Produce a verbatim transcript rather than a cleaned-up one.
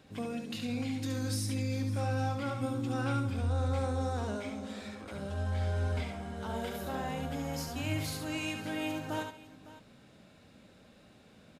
Our finest gifts we bring back.